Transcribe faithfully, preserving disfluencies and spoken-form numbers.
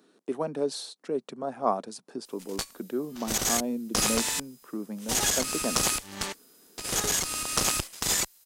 It went as straight to my heart as a pistol bullet could do, my high indignation proving no attempt against it.